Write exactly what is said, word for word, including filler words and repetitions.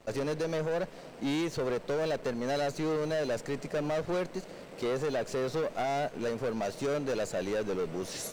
de mejora y sobre todo en la terminal ha sido una de las críticas más fuertes, que es el acceso a la información de las salidas de los buses.